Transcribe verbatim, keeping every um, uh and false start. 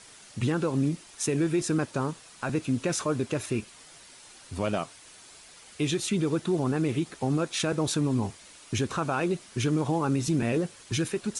Bien dormi, s'est levé ce matin, avec une casserole de café. Voilà. Et je suis de retour en Amérique en mode chat en ce moment. Je travaille, je me rends à mes emails, je fais toutes